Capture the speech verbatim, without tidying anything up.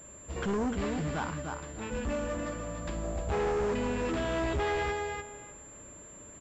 Klub dwa.